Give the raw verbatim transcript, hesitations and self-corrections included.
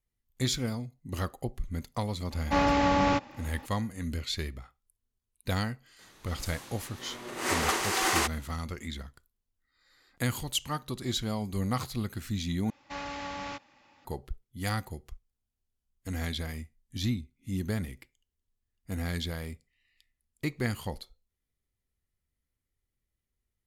Israël brak op met alles wat hij had en hij kwam in Beerseba. Daar bracht hij offers aan de God van zijn vader Isaac. En God sprak tot Israël door nachtelijke visioenen. Jacob, Jacob. En hij zei, zie, hier ben ik. En hij zei, ik ben God.